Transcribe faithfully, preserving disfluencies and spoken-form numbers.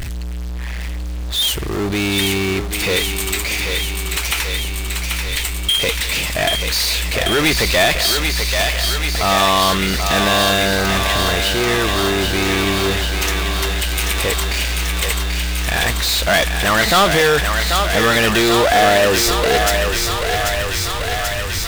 Ruby pick pickaxe. Okay, ruby pickaxe. Ruby pickaxe. Um, and then come right here, ruby pickaxe. All right, now we're gonna come up here, and we're gonna do as it